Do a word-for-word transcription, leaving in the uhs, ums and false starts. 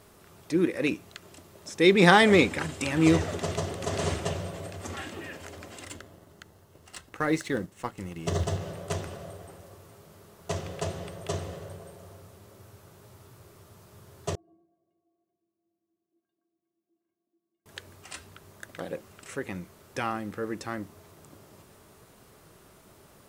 Dude, Eddie. Stay behind me. God damn you. Christ, you're a fucking idiot. If I had a freaking dime for every time